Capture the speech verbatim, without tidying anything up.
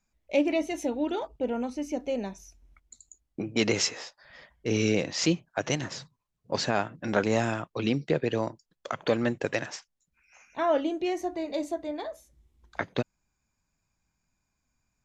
Es Grecia seguro, pero no sé si Atenas. Grecias. Eh, sí, Atenas. O sea, en realidad Olimpia, pero actualmente Atenas. Ah, Olimpia es, Ate- es Atenas. Actual-